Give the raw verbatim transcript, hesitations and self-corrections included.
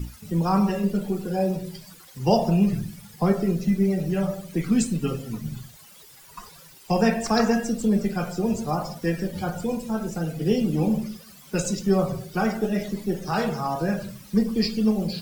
im Rahmen der interkulturellen Wochen heute in Tübingen hier begrüßen dürfen. Vorweg zwei Sätze zum Integrationsrat. Der Integrationsrat ist ein Gremium, das sich für gleichberechtigte Teilhabe, Mitbestimmung und